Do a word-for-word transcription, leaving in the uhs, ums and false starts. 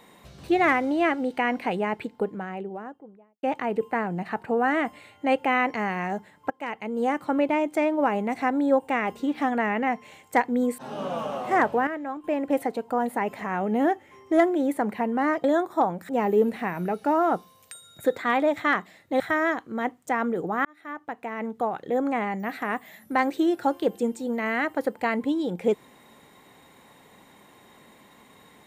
ที่ร้านเนี่ยมีการขายยาผิดกฎหมายหรือว่ากลุ่มยาแก้ไอหรือเปล่านะคะเพราะว่าในการอ่าประกาศอันนี้เขาไม่ได้แจ้งไว้นะคะมีโอกาสที่ทางร้านอ่ะจะมีถ้าหากว่าน้องเป็นเภสัชกรสายขาวเนอะเรื่องนี้สำคัญมากเรื่องของอย่าลืมถามแล้วก็สุดท้ายเลยค่ะในค่ามัดจำหรือว่าค่าประกันก่อนเริ่มงานนะคะบางที่เขาเก็บจริงๆนะประสบการณ์พี่หญิงคือ